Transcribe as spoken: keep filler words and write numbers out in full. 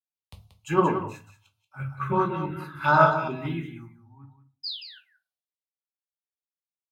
George, I couldn't have believed you would.